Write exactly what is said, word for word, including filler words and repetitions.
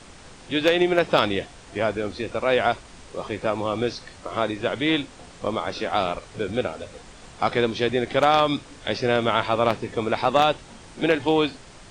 جزئين من الثانية في هذه الأمسية الرائعة وختامها مسك مع هالي زعبيل ومع شعار بمنانة. هكذا مشاهدينا الكرام عشنا مع حضراتكم لحظات من الفوز